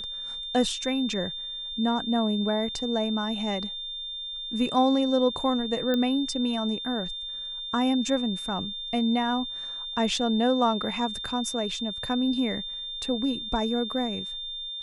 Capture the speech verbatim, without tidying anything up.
a stranger, not knowing where to lay my head. The only little corner that remained to me on the earth, I am driven from, and now I shall no longer have the consolation of coming here to weep by your grave.